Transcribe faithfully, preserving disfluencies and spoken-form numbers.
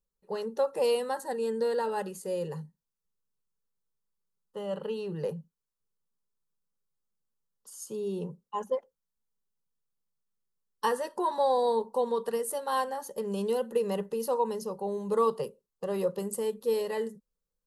Cuento que Emma saliendo de la varicela. Terrible. Sí, hace, hace como, como tres semanas el niño del primer piso comenzó con un brote, pero yo pensé que era el,